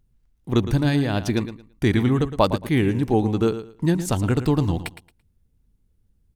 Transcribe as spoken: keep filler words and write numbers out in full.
വൃദ്ധനായ യാചകൻ തെരുവിലൂടെ പതുക്കെ ഇഴഞ്ഞു പോകുന്നത് ഞാൻ സങ്കടത്തോടെ നോക്കി.